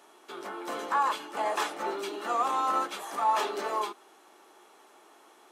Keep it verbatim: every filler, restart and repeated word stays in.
I ask the Lord to follow.